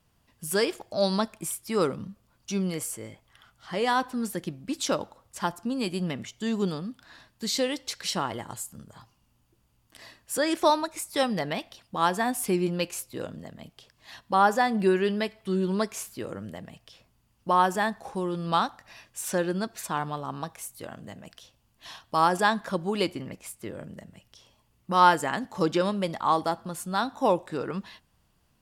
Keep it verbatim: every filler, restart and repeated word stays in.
Zayıf olmak istiyorum cümlesi hayatımızdaki birçok tatmin edilmemiş duygunun dışarı çıkış hali aslında. Zayıf olmak istiyorum demek, bazen sevilmek istiyorum demek. Bazen görülmek, duyulmak istiyorum demek. Bazen korunmak, sarınıp sarmalanmak istiyorum demek. Bazen kabul edilmek istiyorum demek. Bazen kocamın beni aldatmasından korkuyorum